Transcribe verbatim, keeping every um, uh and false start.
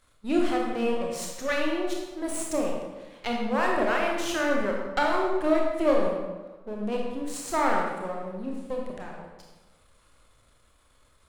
You have made a strange mistake, and one that I am sure your own good feeling will make you sorry for when you think about it.